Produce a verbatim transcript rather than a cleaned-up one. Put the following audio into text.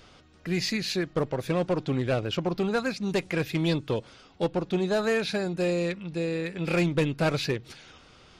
Crisis eh, proporciona oportunidades, oportunidades de crecimiento, oportunidades eh, de, de reinventarse,